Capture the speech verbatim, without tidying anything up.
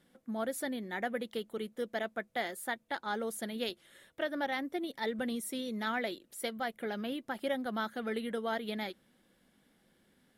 மொரிசனின் நடவடிக்கை குறித்து பெறப்பட்ட சட்ட ஆலோசனையை பிரதமர் ஆந்தனி அல்பனீசி நாளை செவ்வாய்க்கிழமை பகிரங்கமாக வெளியிடுவார் என